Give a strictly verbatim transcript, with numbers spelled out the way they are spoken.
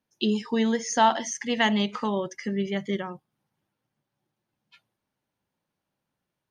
I hwyluso ysgrifennu cod cyfrifiadurol.